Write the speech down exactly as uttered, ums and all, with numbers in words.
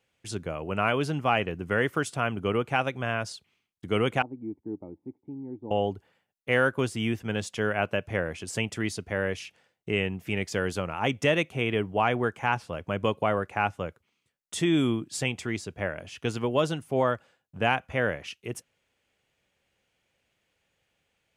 years ago, when I was invited the very first time to go to a Catholic Mass, to go to a Catholic youth group, I was sixteen years old. Eric was the youth minister at that parish, at Saint Teresa Parish in Phoenix, Arizona. I dedicated Why We're Catholic, my book, Why We're Catholic, to Saint Teresa Parish, because if it wasn't for that parish, it's